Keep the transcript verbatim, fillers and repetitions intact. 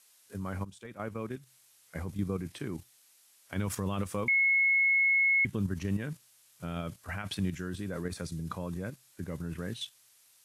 in my home state. I voted. I hope you voted too. I know for a lot of folks, people in Virginia, uh, perhaps in New Jersey, that race hasn't been called yet, the governor's race.